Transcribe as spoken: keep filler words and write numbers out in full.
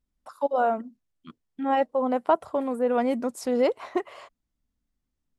trop, euh, ouais, pour ne pas trop nous éloigner de notre sujet.